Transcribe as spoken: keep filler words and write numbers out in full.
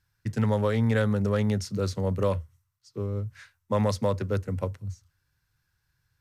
lite när man var yngre, men det var inget så där som var bra. Så mammas mat är bättre än pappas.